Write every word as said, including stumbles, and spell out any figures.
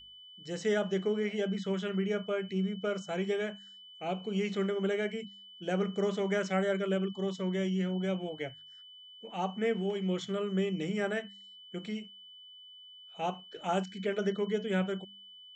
जैसे आप देखोगे कि अभी सोशल मीडिया पर, टीवी पर, सारी जगह आपको यही सुनने को मिलेगा कि लेवल क्रॉस हो गया, साढ़े आठ का लेवल क्रॉस हो गया, ये हो गया, वो हो गया। तो आपने वो इमोशनल में नहीं आना है, क्योंकि आप आज की कैंडल देखोगे तो यहाँ पे